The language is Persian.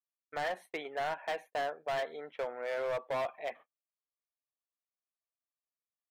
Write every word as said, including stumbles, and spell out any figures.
من سینا هستم و این جمله رو با